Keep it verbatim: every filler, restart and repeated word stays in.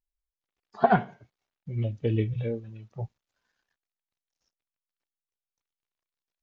Una película de Winnie Pooh.